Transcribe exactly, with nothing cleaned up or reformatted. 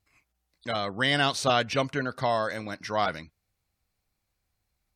uh, ran outside, jumped in her car, and went driving.